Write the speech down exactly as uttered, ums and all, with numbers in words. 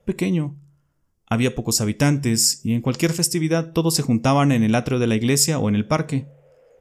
pequeño. Había pocos habitantes y en cualquier festividad todos se juntaban en el atrio de la iglesia o en el parque.